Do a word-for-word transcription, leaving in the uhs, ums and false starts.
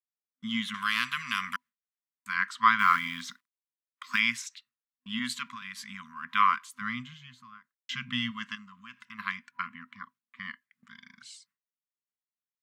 use random numbers, the x, y values, placed, used to place your dots. The ranges you select should be within the width and height of your canvas.